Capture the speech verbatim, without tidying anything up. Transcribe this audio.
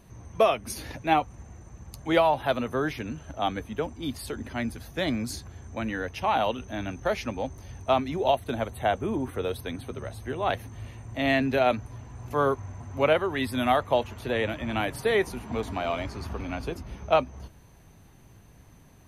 Bugs. Now, we all have an aversion. Um, if you don't eat certain kinds of things when you're a child and impressionable, um, you often have a taboo for those things for the rest of your life. And um, for whatever reason in our culture today in, in the United States, which most of my audience is from the United States, um,